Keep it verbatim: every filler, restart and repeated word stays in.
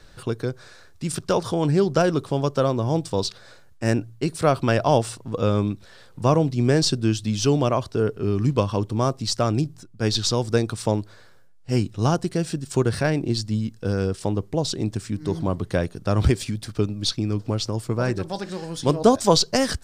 Die vertelt gewoon heel duidelijk van wat er aan de hand was. En ik vraag mij af um, waarom die mensen dus die zomaar achter uh, Lubach automatisch staan niet bij zichzelf denken van... hé, hey, laat ik even voor de gein is die uh, Van der Plas interview mm. toch maar bekijken. Daarom heeft YouTube het misschien ook maar snel verwijderd. Wat ik, wat ik nog Want dat was echt